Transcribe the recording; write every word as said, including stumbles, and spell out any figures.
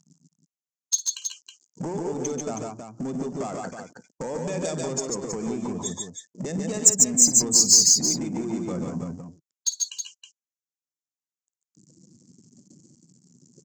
Go Ojota Motor Park or Berger bus stop for Lagos. Dem get plenty buses wey dey go Ibadan.